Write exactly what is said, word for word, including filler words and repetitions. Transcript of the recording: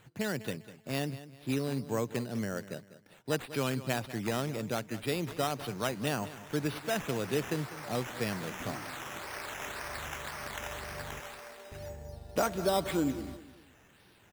Parenting, and Healing Broken America. Let's join Pastor Young and Doctor James Dobson right now for this special edition of Family Talk. Doctor Dobson,